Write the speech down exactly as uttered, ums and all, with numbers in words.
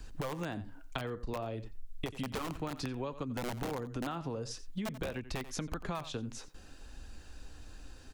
Well then, I replied, if you don't want to welcome them aboard the Nautilus, you'd better take some precautions.